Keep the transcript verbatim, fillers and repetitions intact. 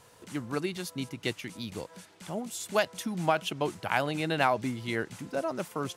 You really just need to get your eagle. Don't sweat too much about dialing in an Albie here. Do that on the first